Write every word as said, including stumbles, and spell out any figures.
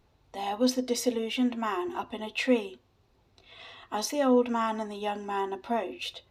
There was the disillusioned man up in a tree. As the old man and the young man approached,